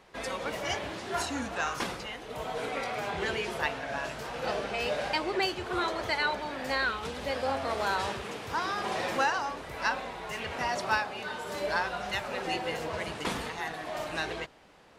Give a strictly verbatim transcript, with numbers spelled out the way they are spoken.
October fifth, two thousand ten. Really excited about it. Okay. And what made you come out with the album now? You've been going for a while. Um, well, I've, in the past five years, I've definitely been pretty busy. I had another big